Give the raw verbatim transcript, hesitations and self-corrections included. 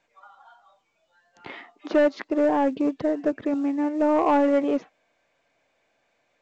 Judge Gray argued that the criminal law already